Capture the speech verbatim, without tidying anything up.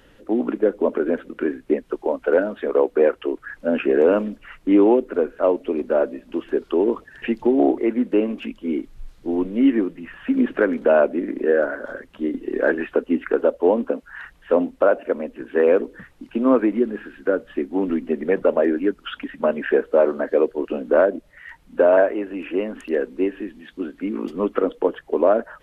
Pública, com a presença do presidente do CONTRAN, o senhor Alberto Angerami, e outras autoridades do setor, ficou evidente que o nível de sinistralidade é, que as estatísticas apontam são praticamente zero e que não haveria necessidade, segundo o entendimento da maioria dos que se manifestaram naquela oportunidade, da exigência desses dispositivos no transporte escolar